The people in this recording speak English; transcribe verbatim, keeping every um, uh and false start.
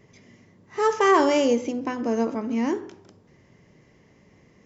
how far away is Simpang Bedok from here